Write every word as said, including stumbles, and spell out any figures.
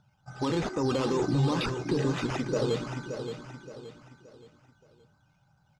Fue restaurado más que resucitado.